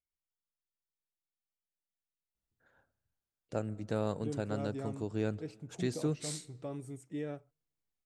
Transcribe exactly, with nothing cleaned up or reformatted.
dann wieder Stimmt, ja, untereinander die haben konkurrieren. echt einen Verstehst du? Punkteabstand und dann sind es eher